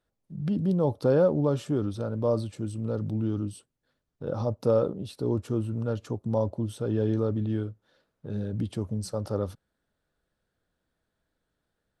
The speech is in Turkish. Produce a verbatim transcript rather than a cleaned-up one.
bir, bir noktaya ulaşıyoruz. Yani bazı çözümler buluyoruz. E, hatta işte o çözümler çok makulsa yayılabiliyor. E, birçok insan tarafından.